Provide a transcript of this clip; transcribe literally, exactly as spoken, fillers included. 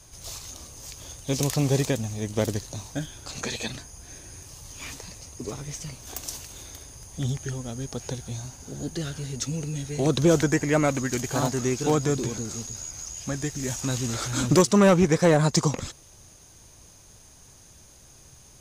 नहीं तुम खंखरी करना, एक बार देखता हूँ। खंखरी करना यहीं पे होगा बे, पत्थर पे। हाँ वो आगे से झुंड में बे। वो भी देख लिया मैं, आधे वीडियो दिखा रहा था, देख रहा हूँ मैं, देख लिया। मैं भी देखा दोस्तों, मैं अभी देखा यार हाथी को।